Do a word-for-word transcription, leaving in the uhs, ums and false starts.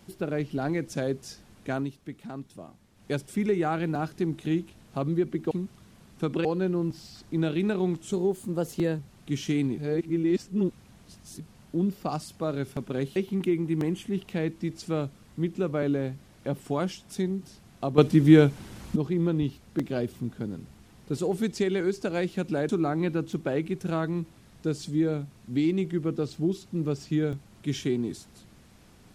Österreich lange Zeit gar nicht bekannt war. Erst viele Jahre nach dem Krieg haben wir begonnen, Verbrechen uns in Erinnerung zu rufen, was hier geschehen ist. Gelesen, unfassbare Verbrechen gegen die Menschlichkeit, die zwar mittlerweile erforscht sind, aber die wir noch immer nicht begreifen können. Das offizielle Österreich hat leider so lange dazu beigetragen, dass wir wenig über das wussten, was hier geschehen ist.